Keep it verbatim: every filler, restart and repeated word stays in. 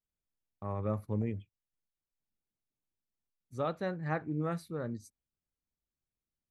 Aa, ben fanıyım. Zaten her üniversite öğrencisi